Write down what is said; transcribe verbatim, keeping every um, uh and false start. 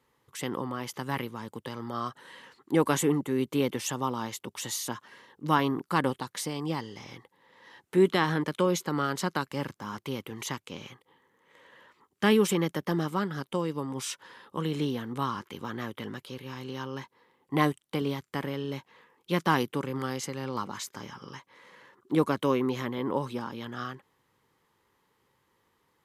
omaista värivaikutelmaa, joka syntyi tietyssä valaistuksessa, vain kadotakseen jälleen. Pyytää häntä toistamaan sata kertaa tietyn säkeen. Tajusin, että tämä vanha toivomus oli liian vaativa näytelmäkirjailijalle, näyttelijättärelle ja taiturimaiselle lavastajalle, joka toimi hänen ohjaajanaan.